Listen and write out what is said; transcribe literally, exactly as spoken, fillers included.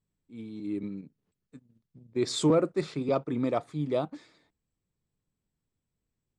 y de suerte llegué a primera fila.